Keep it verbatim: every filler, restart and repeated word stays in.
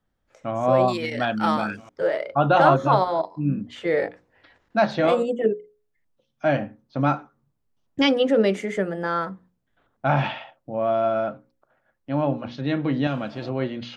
所哦，以明白明白。啊，对，好的刚好的，好嗯，是。那行，那你准哎，什么？那你准备吃什么呢？哎，我因为我们时间不一样嘛，其实我已经吃。